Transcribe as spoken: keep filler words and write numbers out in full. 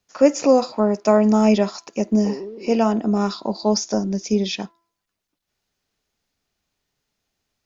Cuid luachmhar dornaireacht iad na hoileáin amach ó chósta na tíre seo.